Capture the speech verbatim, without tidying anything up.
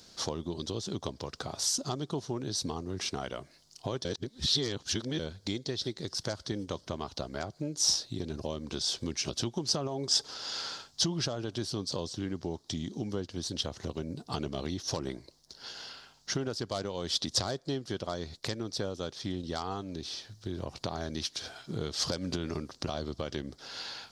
Folge unseres Ökom-Podcasts. Am Mikrofon ist Manuel Schneider. Heute mit Gentechnik-Expertin Doktor Martha Mertens hier in den Räumen des Münchner Zukunftssalons. Zugeschaltet ist uns aus Lüneburg die Umweltwissenschaftlerin Annemarie Volling. Schön, dass ihr beide euch die Zeit nehmt. Wir drei kennen uns ja seit vielen Jahren. Ich will auch daher nicht äh, fremdeln und bleibe bei dem